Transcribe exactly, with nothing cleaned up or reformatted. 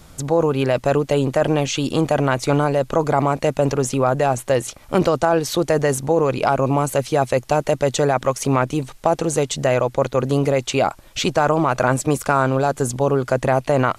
zborurile pe rute interne și internaționale programate pentru ziua de astăzi. În total, sute de zboruri ar urma să fie afectate pe cele aproximativ patruzeci de aeroporturi din Grecia. Și Tarom a transmis că a anulat zborul către Atena.